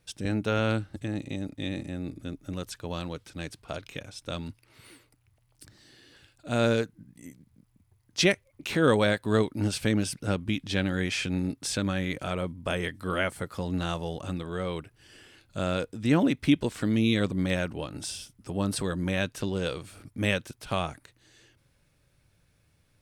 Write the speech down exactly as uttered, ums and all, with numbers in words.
And, uh, and, and, and, and let's go on with tonight's podcast. Um, uh, Jack Kerouac wrote in his famous uh, Beat Generation semi-autobiographical novel, On the Road, uh, the only people for me are the mad ones, the ones who are mad to live, mad to talk,